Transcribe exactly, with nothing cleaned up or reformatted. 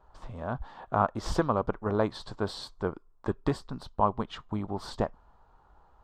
here uh, is similar, but relates to this, the, the distance by which we will step